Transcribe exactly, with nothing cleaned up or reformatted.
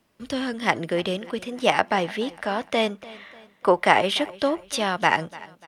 Chúng tôi hân hạnh gửi đến quý thính giả bài viết có tên Củ cải rất tốt cho bạn.